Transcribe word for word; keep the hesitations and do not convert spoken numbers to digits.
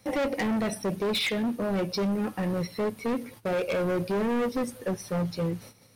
Started under sedation or a general anesthetic by a radiologist or surgeon.